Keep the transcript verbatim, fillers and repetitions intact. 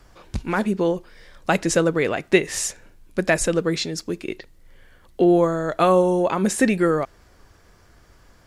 My people like to celebrate like this, but that celebration is wicked. Or, oh, I'm a city girl.